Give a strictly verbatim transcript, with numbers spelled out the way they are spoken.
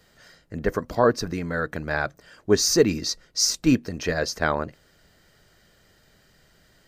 In different parts of the American map, with cities steeped in jazz talent.